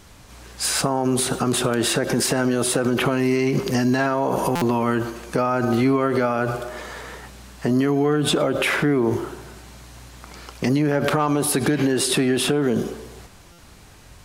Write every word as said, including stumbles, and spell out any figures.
Psalms, I'm sorry, Second Samuel seven twenty-eight. And now, O Lord God, you are God, and your words are true, and you have promised the goodness to your servant.